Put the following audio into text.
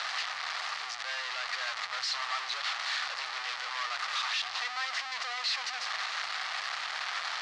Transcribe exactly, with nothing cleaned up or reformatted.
He's very like a professional manager. I think we need a bit more like passion. It reminds me of the